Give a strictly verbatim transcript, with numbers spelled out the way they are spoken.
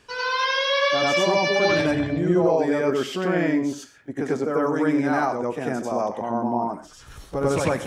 Now, it's so important that you mute all the other strings, because if they're ringing out, they'll cancel out the harmonics. But it's like